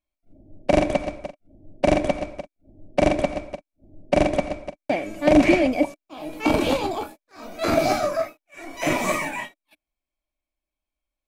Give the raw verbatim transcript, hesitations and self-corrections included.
I'm doing a